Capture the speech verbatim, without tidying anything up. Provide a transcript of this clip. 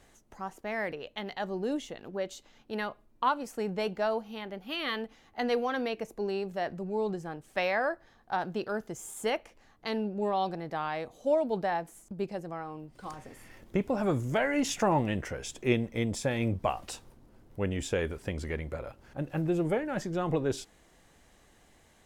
prosperity and evolution, which, you know, obviously they go hand in hand, and they want to make us believe that the world is unfair, uh, the earth is sick, and we're all going to die horrible deaths because of our own causes. People have a very strong interest in, in saying but when you say that things are getting better. And, and there's a very nice example of this